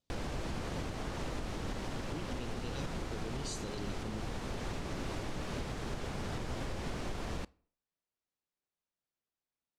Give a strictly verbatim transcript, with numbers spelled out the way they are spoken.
Protagonista della